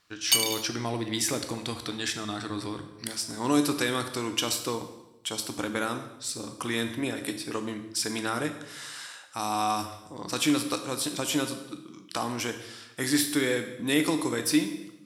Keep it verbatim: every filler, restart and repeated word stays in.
Čo, čo by malo byť výsledkom tohto dnešného nášho rozhovoru? Jasné. Ono je to téma, ktorú často, často preberám s klientmi, aj keď robím semináre. A začína to, začína to tam, že existuje niekoľko vecí,